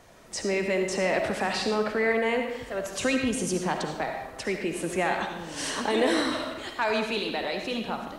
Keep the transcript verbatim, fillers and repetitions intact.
to move into a professional career now. So it's three pieces you've had to prepare? Three pieces, yeah. I know. How are you feeling about it? Are you feeling confident?